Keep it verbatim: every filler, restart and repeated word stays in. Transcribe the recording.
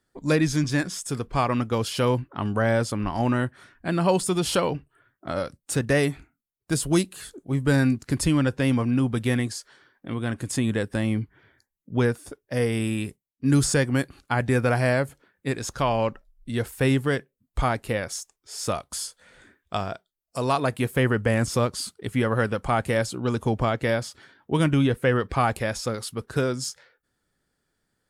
Ladies and gents, to the Pod on the Go show. I'm Raz. I'm the owner and the host of the show. Uh, today, this week, we've been continuing the theme of new beginnings, and we're going to continue that theme with a new segment idea that I have. It is called Your Favorite Podcast Sucks. Uh, a lot like Your Favorite Band Sucks. If you ever heard that podcast, a really cool podcast. We're going to do Your Favorite Podcast Sucks because